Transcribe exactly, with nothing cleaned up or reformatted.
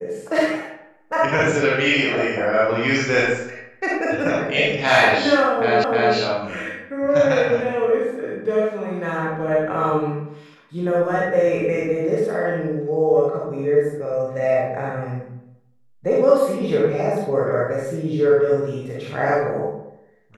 Yes, it immediately. I will use this in cash, No, cash, cash no. only. Right, no, it's uh, definitely not, but, um, you know what? They they they did start a new rule a couple years ago that, um, they will seize your passport or, uh, seize your ability to travel.